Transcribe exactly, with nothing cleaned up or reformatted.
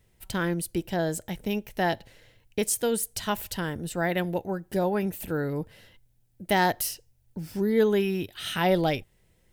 times, because I think that it's those tough times, right? And what we're going through that really highlight